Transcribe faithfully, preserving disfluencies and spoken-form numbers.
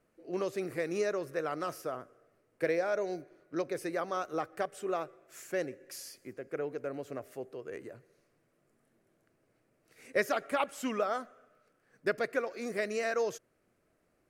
unos ingenieros de la NASA crearon lo que se llama la cápsula Fénix. Y te creo que tenemos una foto de ella. Esa cápsula, después que los ingenieros